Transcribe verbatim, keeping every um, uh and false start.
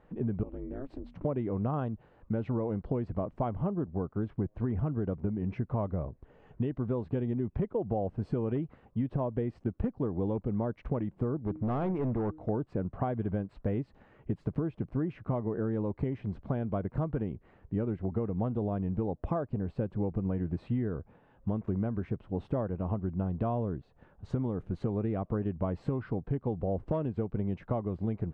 in the building there since twenty oh nine. Mesero employs about five hundred workers, with three hundred of them in Chicago. Naperville's getting a new pickleball facility. Utah-based The Pickler will open March twenty-third with nine indoor courts and private event space. It's the first of three Chicago area locations planned by the company. The others will go to Mundelein and Villa Park and are set to open later this year. Monthly memberships will start at one hundred nine dollars. A similar facility operated by Social Pickleball Fun is opening in Chicago's Lincoln